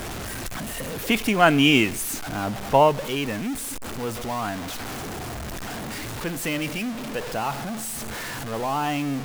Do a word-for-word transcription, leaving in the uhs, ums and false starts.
fifty-one years, uh, Bob Edens was blind. Couldn't see anything but darkness, relying